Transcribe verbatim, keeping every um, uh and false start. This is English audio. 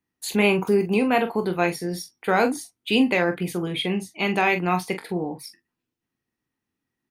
This may include new medical devices, drugs, gene therapy solutions, and diagnostic tools.